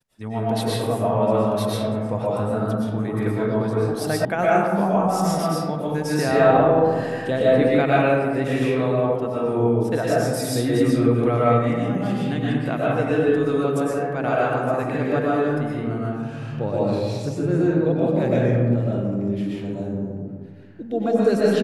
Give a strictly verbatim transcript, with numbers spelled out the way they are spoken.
de uma pessoa famosa, uma pessoa importante, política, alguma coisa, não sai cada informação assim, confidencial, que aí que o cara deixou lá o computador, sei lá, se fez ou deu pra alguém, imagina que tá a vida dele toda pode ser recuperada a partir daquele aparelho antigo, né? Pode. Você precisa ver como é que é. O bom mesmo dessas